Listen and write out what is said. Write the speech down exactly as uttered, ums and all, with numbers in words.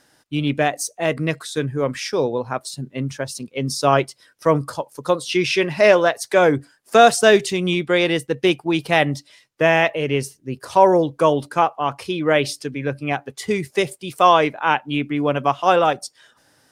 Unibet's Ed Nicholson, who I'm sure will have some interesting insight from for Constitution Hill. Let's go. First, though, to Newbury. It is the big weekend there. It is the Coral Gold Cup, our key race to be looking at, the two fifty-five at Newbury, one of the highlights